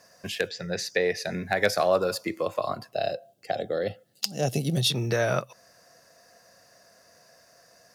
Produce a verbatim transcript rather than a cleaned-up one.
relationships in this space. And I guess all of those people fall into that category. Yeah, I think you mentioned uh,